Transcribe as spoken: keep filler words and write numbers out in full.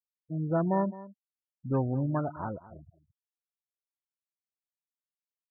اون زمان دومی مال الان.